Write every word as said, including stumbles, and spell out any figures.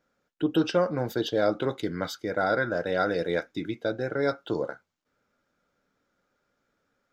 Tutto ciò non fece altro che mascherare la reale reattività del reattore.